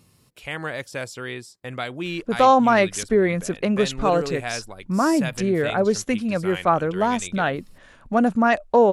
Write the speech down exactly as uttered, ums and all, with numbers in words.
camera accessories, and by we, with I all my experience of English ben politics, has, like, my dear, I was thinking of your father last night. One of my old